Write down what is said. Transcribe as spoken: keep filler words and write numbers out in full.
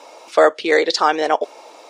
for a period of time and then